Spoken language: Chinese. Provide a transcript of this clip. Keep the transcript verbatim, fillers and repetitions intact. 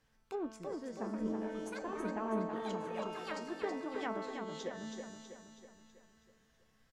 不只是商品，商品当然也重要，可是更重要的是人。